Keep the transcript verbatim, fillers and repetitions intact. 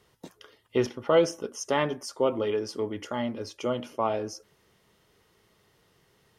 It is proposed that standard squad leaders will be trained as joint fires.